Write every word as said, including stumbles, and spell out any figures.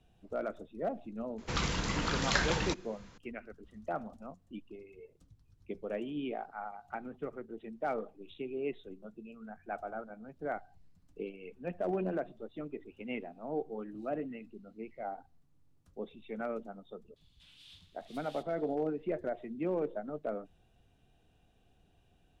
toda la sociedad, sino mucho más fuerte con quienes representamos, ¿no? Y que, que por ahí a, a, a nuestros representados les llegue eso y no tener una, la palabra nuestra, eh, no está buena la situación que se genera, ¿no? O el lugar en el que nos deja posicionados a nosotros. La semana pasada, como vos decías, trascendió esa nota donde